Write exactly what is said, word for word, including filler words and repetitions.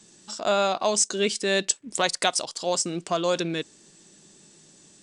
äh, ausgerichtet. Vielleicht gab's auch draußen 'n paar Leute mit